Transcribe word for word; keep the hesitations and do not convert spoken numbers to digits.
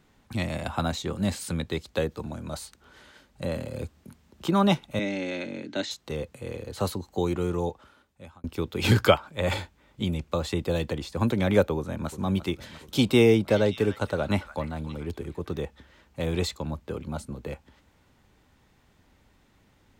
えー、話をね進めていきたいと思います。えー、昨日ね、えー、出して、えー、早速こういろいろ反響というか、えー、いいねいっぱいしていただいたりして本当にありがとうございます。まあ見て聞いていただいている方がねこんなにもいるということで、えー、嬉しく思っておりますので、